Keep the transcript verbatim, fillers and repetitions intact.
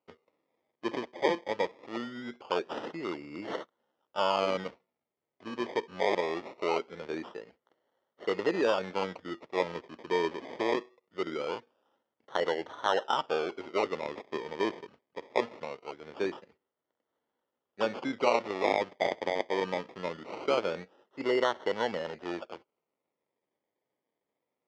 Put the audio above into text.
This is part of a three-part series on leadership models for innovation. So the video I'm going to be exploring with you today is a short video titled How Apple is Organized for Innovation, the Functional Organization. When Steve Jobs arrived at Apple in nineteen ninety-seven, he laid off general managers of